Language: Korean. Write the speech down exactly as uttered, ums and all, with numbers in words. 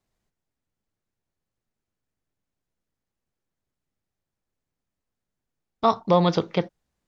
어, 너무 좋겠다.